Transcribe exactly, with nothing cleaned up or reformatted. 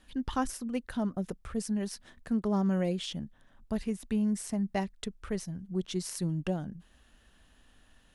can possibly come of the prisoner's conglomeration, but his being sent back to prison, which is soon done.